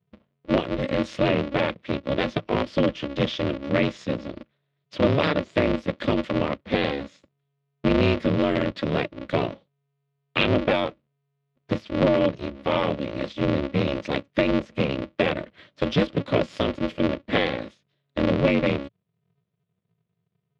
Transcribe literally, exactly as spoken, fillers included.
wanting to enslave black people. That's also a tradition of racism. So a lot of things that come from our past, we need to learn to let go. I'm about this world evolving as human beings, like things getting better. So just because something's from the past and the way they